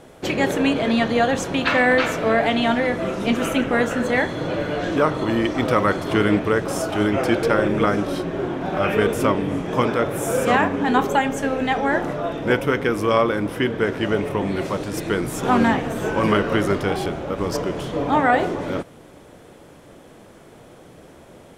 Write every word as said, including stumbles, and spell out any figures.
Did you get to meet any of the other speakers or any other interesting persons here? Yeah, we interact during breaks, during tea time, lunch. I've had some contacts. Some yeah, enough time to network? Network as well, and feedback even from the participants. Oh, on, nice. On my presentation. That was good. All right. Yeah.